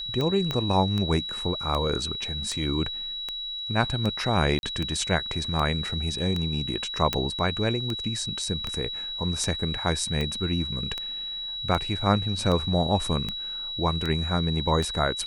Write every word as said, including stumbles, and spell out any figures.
During the long wakeful hours which ensued, Latimer tried to distract his mind from his own immediate troubles by dwelling with decent sympathy on the second housemaid's bereavement, but he found himself more often wondering how many Boy Scouts